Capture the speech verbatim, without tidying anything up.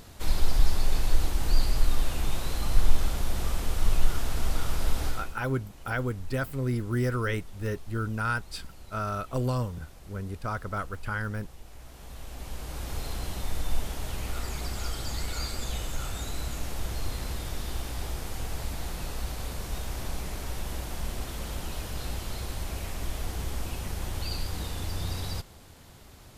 I would I would definitely reiterate that you're not uh, alone when you talk about retirement.